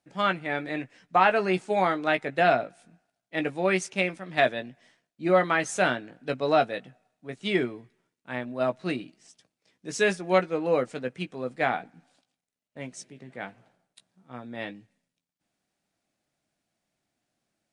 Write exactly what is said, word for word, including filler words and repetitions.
upon him in bodily form like a dove, and a voice came from heaven, "You are my Son, the beloved. With you I am well pleased." This is the word of the Lord for the people of God. Thanks be to God. Amen.